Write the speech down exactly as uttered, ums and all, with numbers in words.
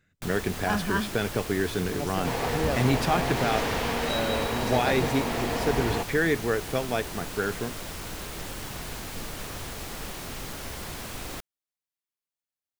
American pastor, uh-huh. spent a couple years in Iran, and he talked about why he, he said there was a period where it felt like my prayers weren't